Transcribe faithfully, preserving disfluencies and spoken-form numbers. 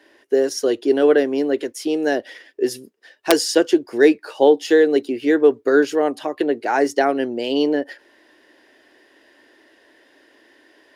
this, like, you know what I mean? Like a team that is has such a great culture, and like you hear about Bergeron talking to guys down in Maine.